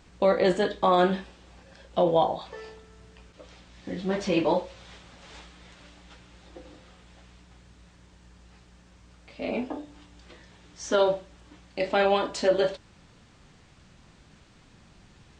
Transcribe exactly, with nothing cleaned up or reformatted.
or is it on a wall? Here's my table. Okay, so if I want to lift